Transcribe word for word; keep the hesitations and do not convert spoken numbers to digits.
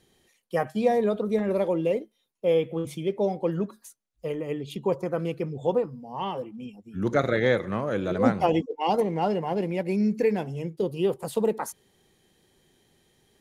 Que aquí el otro día en el Dragon Lane eh, coincide con, con Lucas, el, el chico este también que es muy joven. Madre mía, tío. Lucas Reguer, ¿no? El alemán. Madre, madre, madre mía, qué entrenamiento, tío. Está sobrepasado.